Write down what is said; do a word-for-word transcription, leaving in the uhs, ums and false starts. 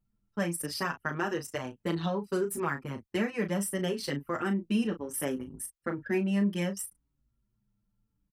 place to shop for Mother's Day, then Whole Foods Market. They're your destination for unbeatable savings, from premium gifts